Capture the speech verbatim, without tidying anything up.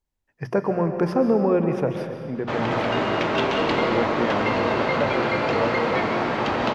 Está como empezando a modernizarse, independizarse. Igual que Amazon, la plataforma.